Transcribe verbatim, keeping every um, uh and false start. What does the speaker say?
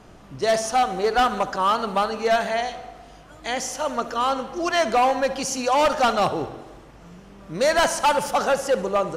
जैसा मेरा मकान बन गया है ऐसा मकान पूरे गांव में किसी और का ना हो, मेरा सर फख्र से बुलंद